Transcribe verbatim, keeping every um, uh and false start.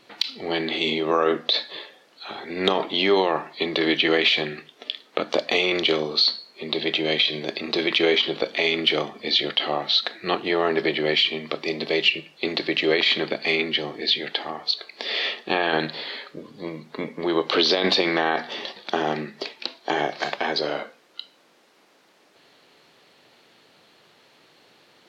when he wrote, uh, not your individuation, but the angel's individuation. The individuation of the angel is your task. Not your individuation, but the individu- individuation of the angel is your task. And we were presenting that um, uh, as a